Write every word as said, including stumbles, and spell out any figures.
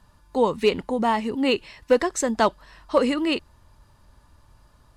của Viện Cuba hữu nghị với các dân tộc, Hội hữu nghị